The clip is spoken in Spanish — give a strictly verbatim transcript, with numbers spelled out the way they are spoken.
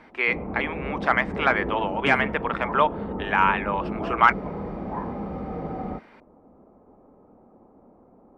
que hay mucha mezcla de todo. Obviamente, por ejemplo, la, los musulmanes...